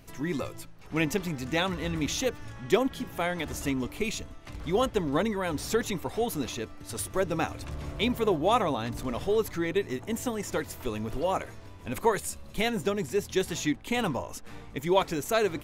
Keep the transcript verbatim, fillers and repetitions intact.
Reloads. When attempting to down an enemy ship, don't keep firing at the same location. You want them running around searching for holes in the ship, so spread them out. Aim for the water line so when a hole is created, it instantly starts filling with water. And of course, cannons don't exist just to shoot cannonballs. If you walk to the side of a